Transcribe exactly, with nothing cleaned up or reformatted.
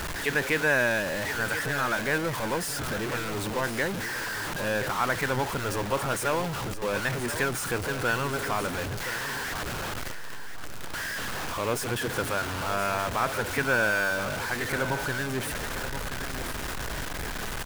كده كده احنا داخلين على اجازة خلاص تقريبا الاسبوع الجاي. اه تعالى كده ممكن نظبطها سوا ونحجز كده تذكرتين طيران ونطلع على بالي. خلاص يا باشا اتفقنا. هبعتلك كده حاجة كده ممكن ننزل